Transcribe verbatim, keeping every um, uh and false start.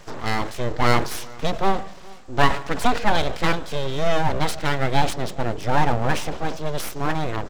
uh, to God's people, but particularly to come to you and this congregation that's been a joy to worship with you this morning. I've